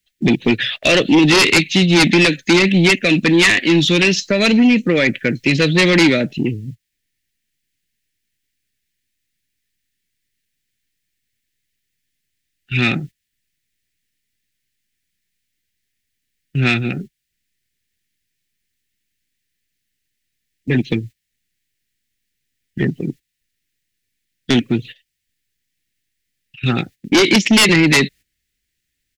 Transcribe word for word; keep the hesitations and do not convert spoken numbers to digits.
बिल्कुल। और मुझे एक चीज ये भी लगती है कि ये कंपनियां इंश्योरेंस कवर भी नहीं प्रोवाइड करती, सबसे बड़ी बात ये है। हाँ हाँ हाँ। बिल्कुल बिल्कुल बिल्कुल। हाँ, ये इसलिए नहीं देते